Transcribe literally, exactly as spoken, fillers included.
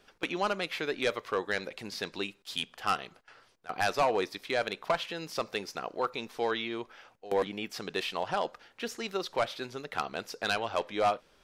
but you want to make sure that you have a program that can simply keep time. Now, as always, if you have any questions, something's not working for you, or you need some additional help, just leave those questions in the comments and I will help you out